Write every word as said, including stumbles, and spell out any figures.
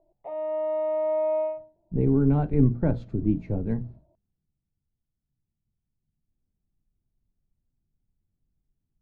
They were not impressed with each other.